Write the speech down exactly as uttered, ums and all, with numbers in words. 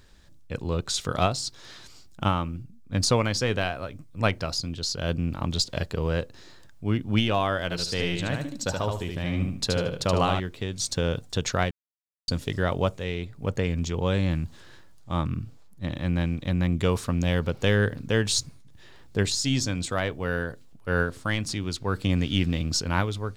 it looks for us. Um, and so when I say that, like like Dustin just said, and I'll just echo it, we we are at a stage, and I think it's a healthy thing to to allow your kids to to try and figure out what they what they enjoy, and um and then and then go from there. But there there's there's seasons, right, where where Francie was working in the evenings and I was working